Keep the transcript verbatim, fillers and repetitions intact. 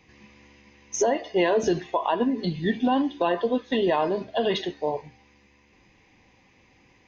Seither sind vor allem in Jütland weitere Filialen errichtet worden.